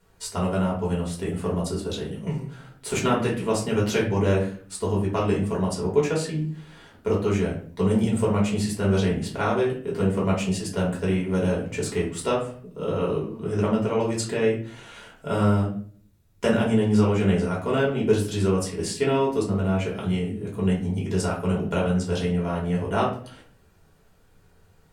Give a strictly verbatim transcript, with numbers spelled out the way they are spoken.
stanovená povinnost ty informace zveřejňovat. Mm. Což nám teď vlastně ve třech bodech z toho vypadly informace o počasí, protože to není informační systém veřejné správy, je to informační systém, který vede Český ústav eh, hydrometeorologický. Eh, ten ani není založený zákonem, nýbrž zřizovací listinou, to znamená, že ani jako není nikde zákonem upraven zveřejňování jeho dat.